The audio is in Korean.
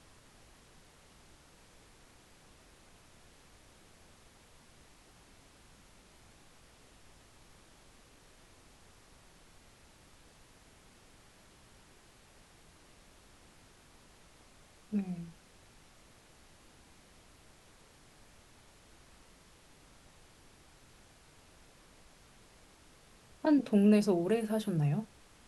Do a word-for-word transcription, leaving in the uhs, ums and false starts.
네. 한 동네에서 오래 사셨나요?